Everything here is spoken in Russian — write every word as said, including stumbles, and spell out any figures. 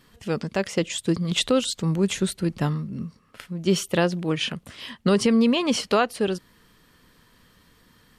Он и так себя чувствует ничтожеством, будет чувствовать там в десять раз больше. Но, тем не менее, ситуацию раз...